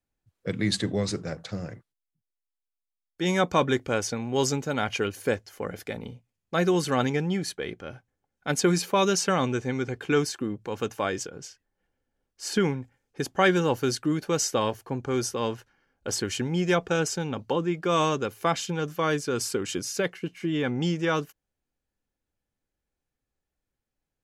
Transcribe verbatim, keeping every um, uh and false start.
At least it was at that time. Being a public person wasn't a natural fit for Evgeny. Neither was running a newspaper, and so his father surrounded him with a close group of advisors. Soon, his private office grew to a staff composed of a social media person, a bodyguard, a fashion advisor, a social secretary, a media advisor.